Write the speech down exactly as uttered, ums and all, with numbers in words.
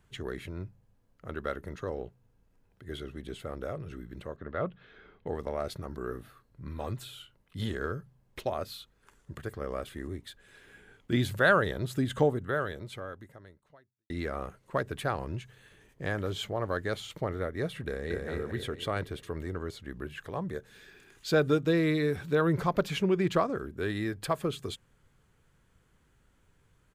situation under better control. Because as we just found out, and as we've been talking about over the last number of months, year plus, and particularly the last few weeks, these variants, these COVID variants, are becoming quite the, uh, quite the challenge. And as one of our guests pointed out yesterday, a research scientist from the University of British Columbia said that they, they're in competition with each other. The toughest, the